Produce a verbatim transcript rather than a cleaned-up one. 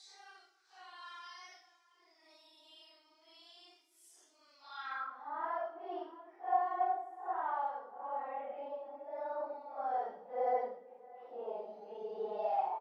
महाविकास आघाडीनं मदत केली.